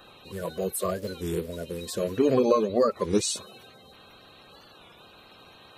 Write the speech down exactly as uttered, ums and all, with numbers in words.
you know, both sides of the view and everything. So I'm doing a little other work on this